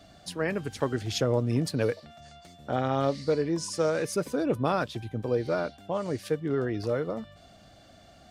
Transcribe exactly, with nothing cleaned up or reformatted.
random photography show on the internet. Uh, but it is, uh, it's the third of March, if you can believe that. Finally, February is over.